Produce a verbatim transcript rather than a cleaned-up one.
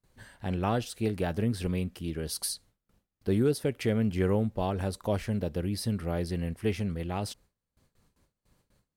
and large-scale gatherings remain key risks. The U S Fed Chairman Jerome Powell has cautioned that the recent rise in inflation may last